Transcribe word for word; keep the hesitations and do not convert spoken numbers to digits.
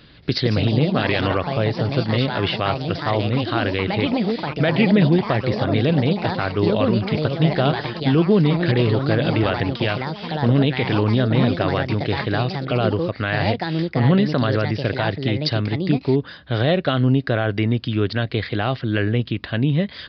पिछले महीने मारियानो रखोय संसद में अविश्वास प्रस्ताव में हार गए थे। मैड्रिड में हुए पार्टी सम्मेलन में कासाडो और उनकी पत्नी का लोगों ने खड़े होकर अभिवादन किया। उन्होंने कैटलोनिया में अलगाववादियों के खिलाफ कड़ा रुख अपनाया है। उन्होंने समाजवादी सरकार की इच्छा मृत्यु को गैर कानूनी करार देने की योजना के खिलाफ लड़ने की ठानी है